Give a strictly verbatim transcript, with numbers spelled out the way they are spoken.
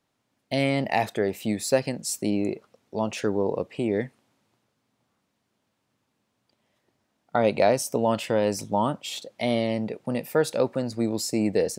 and after a few seconds the launcher will appear. Alright guys, the launcher has launched, and when it first opens we will see this.